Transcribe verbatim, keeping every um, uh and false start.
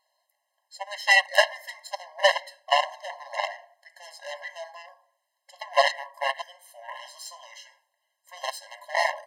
So we save everything to the right out of the number line because every number to the right of greater than four is a solution for this inequality.